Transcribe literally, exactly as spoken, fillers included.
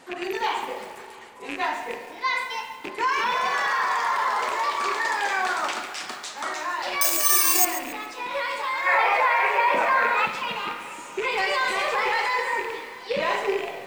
Put it in the basket. In the basket. In the basket. Good girl! All right.